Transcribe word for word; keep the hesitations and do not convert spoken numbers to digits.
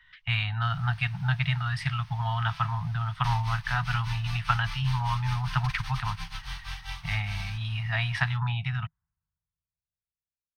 Eh, no, no, no queriendo decirlo como una forma, de una forma marcada, pero mi, mi fanatismo, a mí me gusta mucho Pokémon. Eh, y ahí salió mi título.